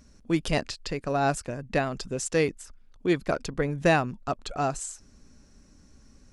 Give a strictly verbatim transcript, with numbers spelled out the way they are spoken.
We can't take Alaska down to the States. We've got to bring them up to us.